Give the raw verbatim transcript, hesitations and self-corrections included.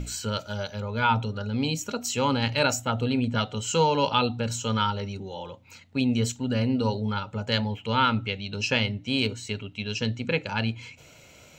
eh, erogato dall'amministrazione era stato limitato solo al personale di ruolo, quindi escludendo una platea molto ampia di docenti, ossia tutti i docenti precari,